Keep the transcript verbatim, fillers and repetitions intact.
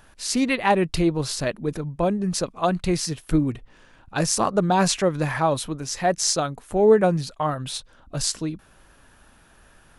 Seated at a table set with abundance of untasted food, I saw the master of the house with his head sunk forward on his arms, asleep.